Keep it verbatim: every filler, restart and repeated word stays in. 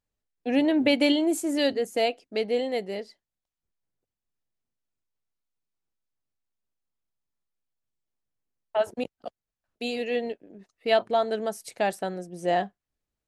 Ürünün bedelini size ödesek, bedeli nedir? Tazmin bir ürün fiyatlandırması çıkarsanız bize.